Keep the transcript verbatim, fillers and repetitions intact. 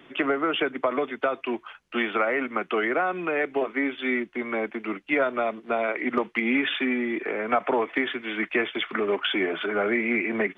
Και βεβαίως η αντιπαλότητά του, του Ισραήλ με το Ιράν εμποδίζει την, την Τουρκία να, να υλοποιήσει, να προωθήσει τις δικές της φιλοδοξίες. Δηλαδή είναι